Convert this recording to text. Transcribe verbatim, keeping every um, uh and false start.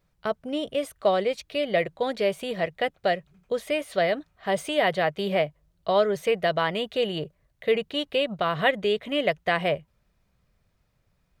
अपनी इस कॉलेज के लड़कों जैसी हरकत पर, उसे स्वयं हँसी आ जाती है, और उसे दबाने के लिए, खिड़की के बाहर देखने लगता है.